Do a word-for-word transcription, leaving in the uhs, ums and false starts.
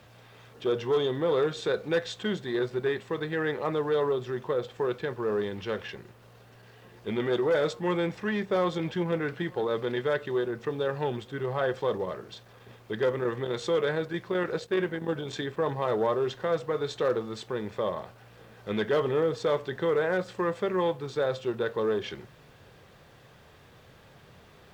Judge William Miller set next Tuesday as the date for the hearing on the railroad's request for a temporary injunction. In the Midwest, more than three thousand two hundred people have been evacuated from their homes due to high floodwaters. The governor of Minnesota has declared a state of emergency from high waters caused by the start of the spring thaw. And the governor of South Dakota asked for a federal disaster declaration.